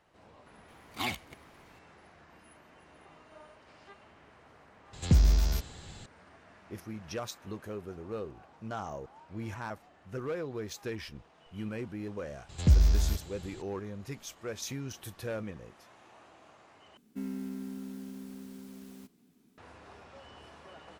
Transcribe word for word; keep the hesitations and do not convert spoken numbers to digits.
If we just look over the road, now, we have the railway station. You may be aware that this is where the Orient Express used to terminate.